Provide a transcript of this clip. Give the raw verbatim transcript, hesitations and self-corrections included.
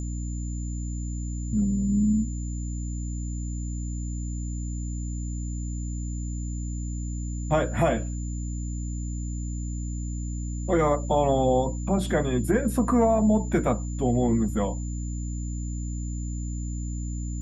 うーん。はい、はい。いや、あの、確かに喘息は持ってたと思うんですよ。